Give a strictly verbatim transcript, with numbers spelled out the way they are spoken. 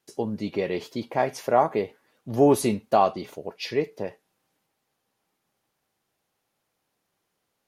Um die Gerechtigkeitsfrage, wo sind da die Fortschritte?